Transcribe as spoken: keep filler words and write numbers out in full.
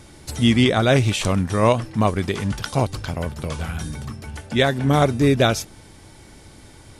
گیری علیهشان را مورد انتقاد قرار دادند. یک مرد دست